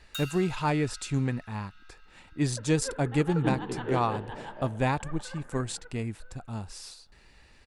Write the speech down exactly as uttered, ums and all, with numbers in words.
Every highest human act is just a giving back to God of that which he first gave to us.